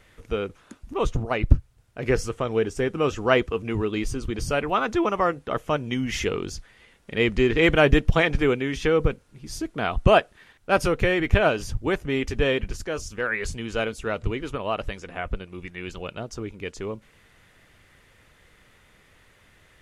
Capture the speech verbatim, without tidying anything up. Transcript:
the most ripe, I guess is a fun way to say it, the most ripe of new releases, we decided why not do one of our, our fun news shows. And Abe did. Abe and I did plan to do a news show, but he's sick now. But that's okay, because with me today to discuss various news items throughout the week, there's been a lot of things that happened in movie news and whatnot, so we can get to them.